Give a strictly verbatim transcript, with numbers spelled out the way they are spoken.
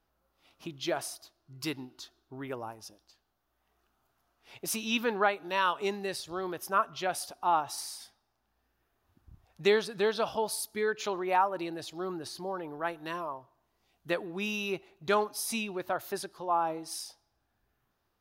He just didn't realize it. You see, even right now in this room, it's not just us. There's, there's a whole spiritual reality in this room this morning, right now, that we don't see with our physical eyes.